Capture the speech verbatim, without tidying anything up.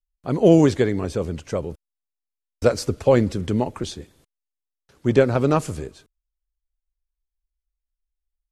I'm always getting myself into trouble. That's the point of democracy. We don't have enough of it.